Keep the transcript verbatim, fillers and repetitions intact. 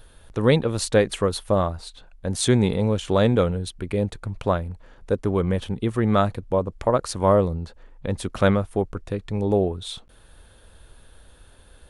The rent of estates rose fast, and soon the English landowners began to complain that they were met in every market by the products of Ireland, and to clamour for protecting laws.